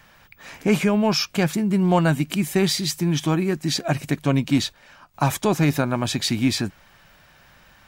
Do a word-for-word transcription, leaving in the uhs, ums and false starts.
Έχει όμως και αυτήν την μοναδική θέση στην ιστορία της αρχιτεκτονικής. Αυτό θα ήθελα να μας εξηγήσετε.